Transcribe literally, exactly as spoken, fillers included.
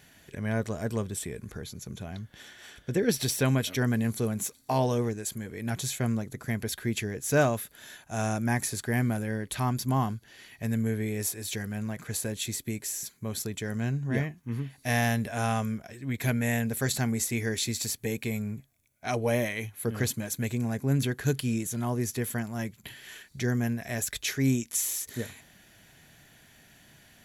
I mean, I'd I'd love to see it in person sometime. But there is just so much German influence all over this movie, not just from like the Krampus creature itself. Uh, Max's grandmother, Tom's mom, in the movie is, is German. Like Chris said, she speaks mostly German, right? Yeah. Mm-hmm. And um, we come in, the first time we see her, she's just baking away for yeah. Christmas, making like Linzer cookies and all these different like German-esque treats. Yeah.